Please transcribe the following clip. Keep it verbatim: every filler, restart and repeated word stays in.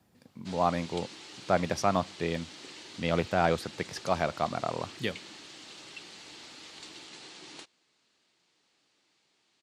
mua niinku, tai mitä sanottiin, niin oli tää just, että tekisi kahdella kameralla. Joo.